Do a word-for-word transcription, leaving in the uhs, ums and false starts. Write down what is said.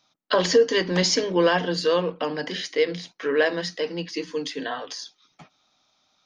El seu tret més singular resol, al mateix temps, problemes tècnics i funcionals.